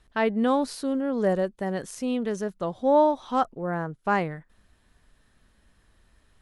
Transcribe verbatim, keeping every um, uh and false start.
I'd no sooner lit it than it seemed as if the whole hut were on fire.